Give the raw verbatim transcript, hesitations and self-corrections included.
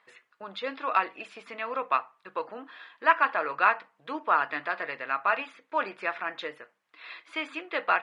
un centru al ISIS în Europa, după cum l-a catalogat, după atentatele de la Paris, poliția franceză. Se simte